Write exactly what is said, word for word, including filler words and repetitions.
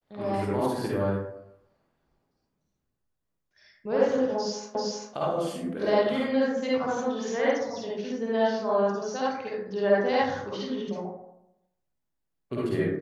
Ouais. Je pense que c'est vrai. Mauvaise réponse. Ah La super! luminosité croissante du Soleil transmet plus d'énergie dans l'atmosphère que de la Terre au fil du temps. OK.